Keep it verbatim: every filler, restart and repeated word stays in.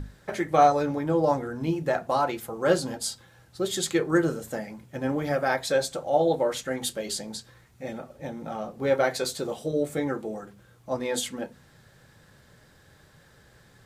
Electric violin, we no longer need that body for resonance, so let's just get rid of the thing, and then we have access to all of our string spacings, and, and uh, we have access to the whole fingerboard on the instrument.